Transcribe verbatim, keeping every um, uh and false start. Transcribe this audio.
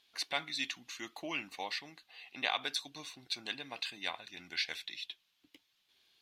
Max-Planck-Institut für Kohlenforschung in der Arbeitsgruppe Funktionelle Materialien beschäftigt.